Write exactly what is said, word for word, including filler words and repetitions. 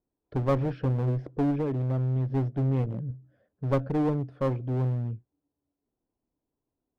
Towarzysze moi spojrzeli na mnie ze zdumieniem. Zakryłem twarz dłońmi.